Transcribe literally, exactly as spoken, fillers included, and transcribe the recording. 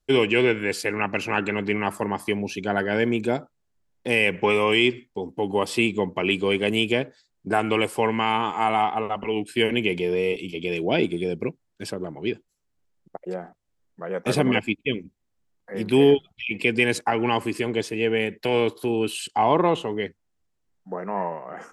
Yo desde ser una persona que no tiene una formación musical académica, eh, puedo ir pues, un poco así, con palicos y cañiques, dándole forma a la, a la producción y que quede, y que quede guay, que quede pro. Esa es la movida. Vaya, vaya Esa es mi afición. ¿Y tú qué tienes alguna afición que se lleve todos tus ahorros o qué? Bueno,